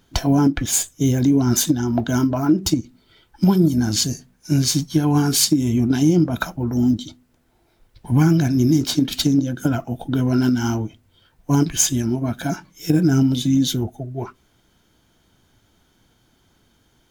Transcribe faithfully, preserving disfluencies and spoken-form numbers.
Tewampisi eyali wansi n'amugamba nti mwannyinaze nzijja wansi eyo naye mbaka bulungi kubanga nina ekintu kye njagala okugabana naawe. Wampisi yamubaka era n'amuziyiza okugwa.